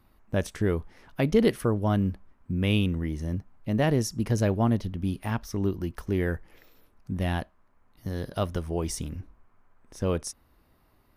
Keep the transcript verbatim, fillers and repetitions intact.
That's true. I did it for one main reason, and that is because I wanted it to be absolutely clear that uh, of the voicing. So it's